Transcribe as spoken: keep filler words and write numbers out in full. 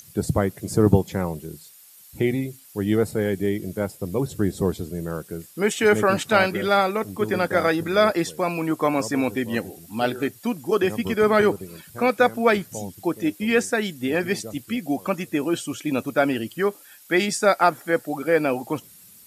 despite considerable challenges. Haiti, where U S A I D invests the most resources in the Americas. Monsieur Frankenstein dit là, l'autre côté dans Caraïbes là, espoir moun yo commence monter bien haut, malgré tout gros défi qui devant yo. Quant à pour Haïti, côté U S A I D investi pi gros quantité ressources li dans toute Amérique yo, pays ça a fait progrès dans reconstruction